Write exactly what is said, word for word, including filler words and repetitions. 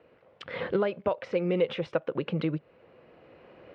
light boxing miniature stuff that we can do. We